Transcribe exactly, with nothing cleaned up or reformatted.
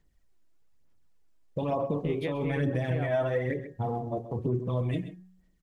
तो मैं आपको ठीक है, पूछता हूँ, मेरे ठीक ध्यान है में आ आप। रहा है एक, हाँ आपको पूछता हूँ मैं।